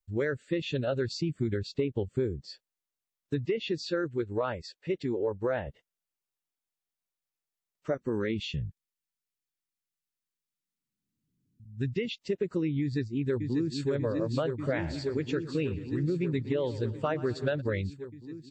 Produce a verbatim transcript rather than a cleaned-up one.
where fish and other seafood are staple foods. The dish is served with rice, pitu or bread. Preparation. The dish typically uses either blue swimmer or mud crabs, which are cleaned, removing the gills and fibrous membranes.